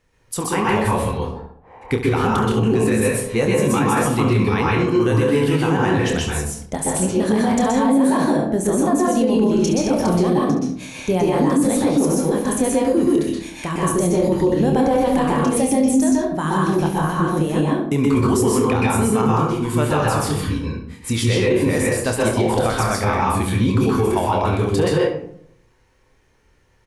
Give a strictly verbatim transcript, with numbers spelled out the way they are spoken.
zum Einkaufen wurden. Geplant und umgesetzt werden sie meist von den Gemeinden oder den Regionalmanagements. Das klingt nach einer tollen Sache, besonders für die Mobilität auf dem Land. Der Landesrechnungshof hat das ja sehr geprüft. Gab es denn Probleme bei der Vergabe dieser Liste? Waren die Verfahren fair? Im Großen und Ganzen waren die Prüfer dazu zufrieden. Sie stellten fest, dass die Auftragsvergabe für die Mikro-V V-Angebote